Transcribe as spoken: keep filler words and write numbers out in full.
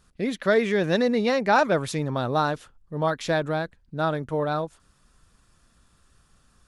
He's crazier than any Yank I've ever seen in my life, remarked Shadrach, nodding toward Alf.